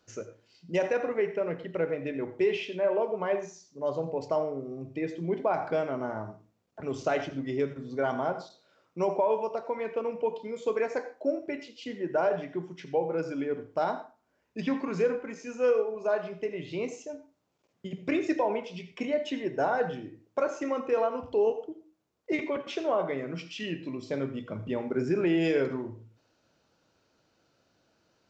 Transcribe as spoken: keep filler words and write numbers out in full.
E até aproveitando aqui para vender meu peixe, né? Logo mais nós vamos postar um, um texto muito bacana na, no site do Guerreiro dos Gramados, no qual eu vou estar comentando um pouquinho sobre essa competitividade que o futebol brasileiro tá e que o Cruzeiro precisa usar de inteligência e principalmente de criatividade para se manter lá no topo e continuar ganhando os títulos, sendo bicampeão brasileiro.